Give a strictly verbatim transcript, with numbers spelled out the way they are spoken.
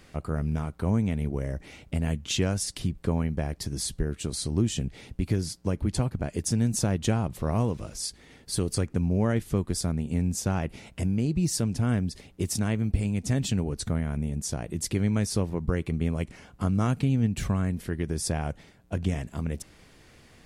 or I'm not going anywhere. And I just keep going back to the spiritual solution because, like we talk about, it's an inside job for all of us. So it's like the more I focus on the inside, and maybe sometimes it's not even paying attention to what's going on, on the inside. It's giving myself a break and being like, I'm not going to even try and figure this out. Again, I'm going to